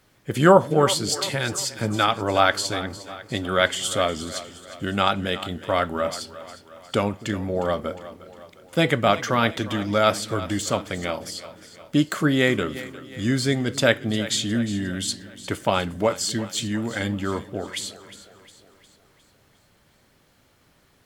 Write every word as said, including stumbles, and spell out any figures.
If your horse is tense and not relaxing in your exercises, you're not making progress. Don't do more of it. Think about trying to do less or do something else. Be creative, using the techniques you use to find what suits you and your horse.